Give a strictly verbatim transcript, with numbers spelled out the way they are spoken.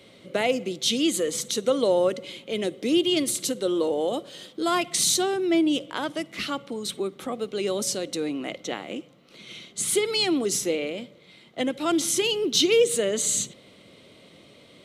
baby Jesus to the Lord in obedience to the law, like so many other couples were probably also doing that day. Simeon was there, and upon seeing Jesus,